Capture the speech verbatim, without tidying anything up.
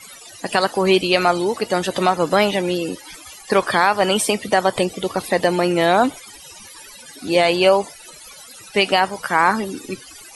aquela correria maluca, então já tomava banho, já me trocava, nem sempre dava tempo do café da manhã. E aí eu pegava o carro e